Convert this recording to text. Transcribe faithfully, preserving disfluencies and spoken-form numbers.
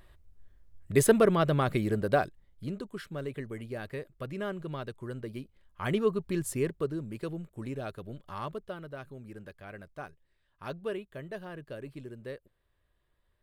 December மாதமாக இருந்ததால், இந்து குஷ் மலைகள் வழியாக பதினான்கு மாத குழந்தையை அணிவகுப்பில் சேர்ப்பது மிகவும் குளிராகவும் ஆபத்தானதாகவும் இருந்த காரணத்தால் அக்பரை கண்டஹாருக்கு அருகில் இருந்த.